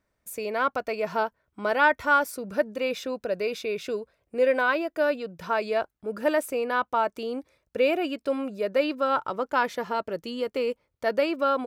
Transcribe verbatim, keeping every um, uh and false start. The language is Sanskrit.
सेनापतयः मराठासुभद्रेषु प्रदेशेषु निर्णायकयुद्धाय मुघलसेनापातीन् प्रेरयितुं यदैव अवकाशः प्रतीयते तदैव